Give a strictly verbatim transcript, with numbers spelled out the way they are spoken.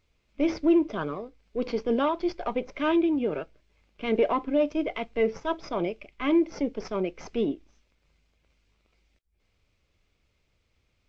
This wind tunnel, which is the largest of its kind in Europe, can be operated at both subsonic and supersonic speeds.